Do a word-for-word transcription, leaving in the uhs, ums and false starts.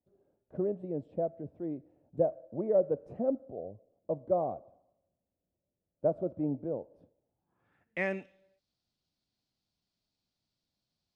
Corinthians chapter three, that we are the temple of God. That's what's being built. And